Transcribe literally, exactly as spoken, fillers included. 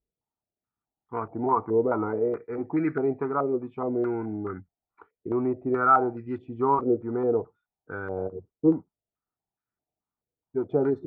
Ottimo, ottimo, bello. E, e quindi per integrarlo, diciamo, in un, in un itinerario di dieci giorni più o meno, eh, tu- cioè, riesci